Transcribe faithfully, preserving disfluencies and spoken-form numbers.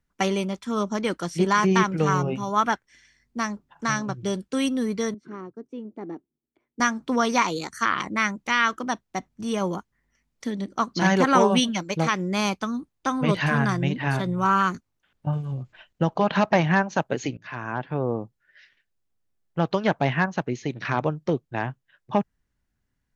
ไปเลยนะเธอเพราะเดี๋ยวก็อดซิลล่ารีตามบๆเลยทำเพราะว่าแบบนางนางแบบเดินตุ้ยนุ้ยเดินช้าก็จริงแต่แบบนางตัวใหญ่อะค่ะนางก้าวก็แบบแป๊บเดียวอะเธอนึกออกไหมถ้าเราใช่แล้วก็วิ่งอะไม่แล้วทันแน่ต้องต้องลไม่ทันดเท่านั้นไม่ทันฉันว่าเออแล้วก็ถ้าไปห้างสรรพสินค้าเธอเราต้องอย่าไปห้างสรรพสินค้าบนตึกนะ